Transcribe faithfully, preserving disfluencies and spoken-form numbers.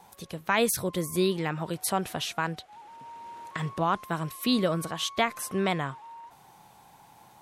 dicke weißrote Segel am Horizont verschwand. An Bord waren viele unserer stärksten Männer.